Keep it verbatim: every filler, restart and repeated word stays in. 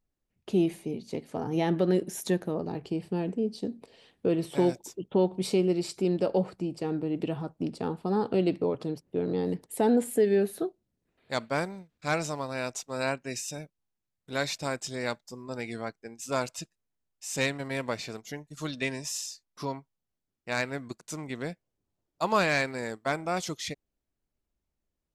Keyif verecek falan. Yani bana sıcak havalar keyif verdiği için böyle soğuk Evet. soğuk bir şeyler içtiğimde oh diyeceğim, böyle bir rahatlayacağım falan, öyle bir ortam istiyorum yani. Sen nasıl seviyorsun? Ya ben her zaman hayatımda neredeyse plaj tatili yaptığımdan Ege ve Akdeniz'i artık sevmemeye başladım. Çünkü full deniz, kum, yani bıktım gibi. Ama yani ben daha çok şey